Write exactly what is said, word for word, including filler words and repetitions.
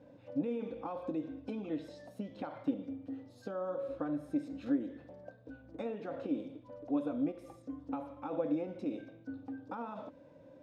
named after the English sea captain Sir Francis Drake. El Drake was a mix of aguardiente, a